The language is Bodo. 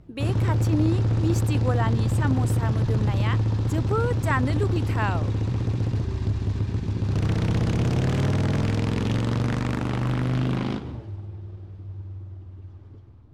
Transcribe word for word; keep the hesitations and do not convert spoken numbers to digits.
बे खाथिनि मिस्थि गलानि साम'सा मोदोमनाया जोबोद जानो लुगैथाव।